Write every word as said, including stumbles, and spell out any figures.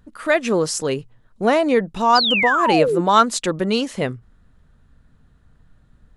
Incredulously, Lanyard pawed the body of the monster beneath him.